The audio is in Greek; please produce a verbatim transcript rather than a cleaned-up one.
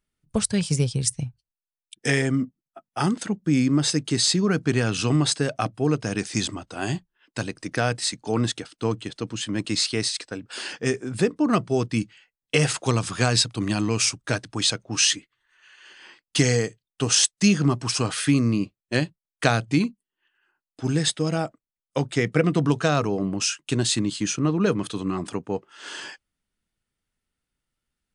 Πώς το έχεις διαχειριστεί? Ε, άνθρωποι είμαστε και σίγουρα επηρεαζόμαστε από όλα τα ερεθίσματα, ε? τα λεκτικά, τις εικόνες και αυτό και αυτό που σημαίνει και οι σχέσεις κτλ. Ε, δεν μπορώ να πω ότι εύκολα βγάζεις από το μυαλό σου κάτι που έχεις ακούσει. Και το στίγμα που σου αφήνει ε, κάτι που λες τώρα, οκ, okay, πρέπει να τον μπλοκάρω όμως και να συνεχίσω να δουλεύω με αυτόν τον άνθρωπο.